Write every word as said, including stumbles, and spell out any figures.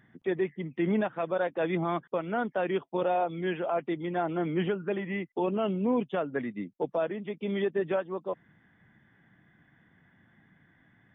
چې د کیمټیمینه خبره کوي ها په نن تاریخ پورا میج اټی مینا نه میجل دلی دي او نه نور چال دلی دي او پارین چې کی میجته جاج وکړه